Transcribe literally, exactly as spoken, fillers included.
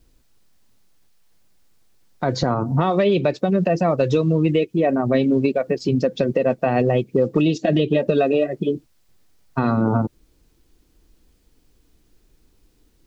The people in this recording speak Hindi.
अच्छा। हाँ वही बचपन में तो ऐसा होता है, जो मूवी देख लिया ना वही मूवी का फिर सीन सब चलते रहता है। लाइक पुलिस का देख लिया तो लगेगा कि हाँ